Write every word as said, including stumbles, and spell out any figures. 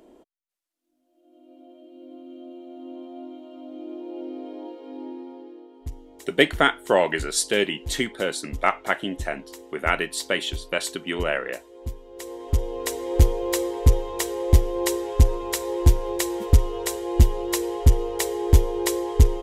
The Big Fat Frog is a sturdy two-person backpacking tent with added spacious vestibule area.